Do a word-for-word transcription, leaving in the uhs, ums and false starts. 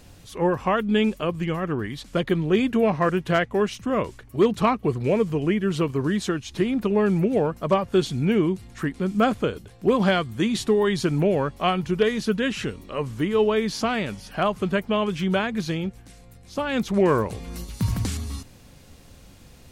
or hardening of the arteries that can lead to a heart attack or stroke. We'll talk with one of the leaders of the research team to learn more about this new treatment method. We'll have these stories and more on today's edition of V O A Science, Health and Technology magazine, Science World.